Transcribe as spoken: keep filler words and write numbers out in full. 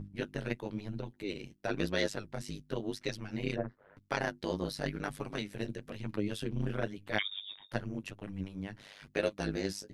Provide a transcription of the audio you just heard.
yo te recomiendo que tal vez vayas al pasito, busques maneras. Para todos hay una forma diferente. Por ejemplo, yo soy muy radical, estar mucho con mi niña, pero tal vez